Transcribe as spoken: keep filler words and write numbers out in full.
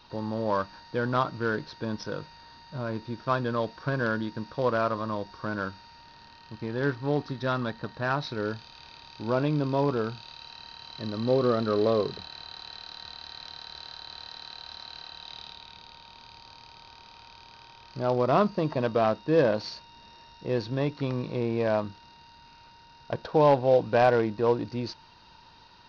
or more. They're not very expensive. Uh, if you find an old printer, you can pull it out of an old printer. Okay, there's voltage on my capacitor running the motor, and the motor under load. Now what I'm thinking about this is making a um, a twelve volt battery. These